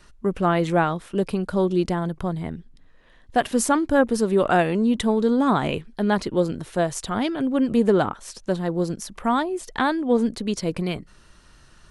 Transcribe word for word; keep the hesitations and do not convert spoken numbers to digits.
replies Ralph, looking coldly down upon him. "That for some purpose of your own you told a lie, and that it wasn't the first time and wouldn't be the last, that I wasn't surprised and wasn't to be taken in."